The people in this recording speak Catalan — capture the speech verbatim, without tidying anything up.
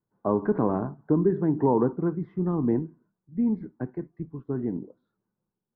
El català també es va incloure tradicionalment dins aquest tipus de llengües.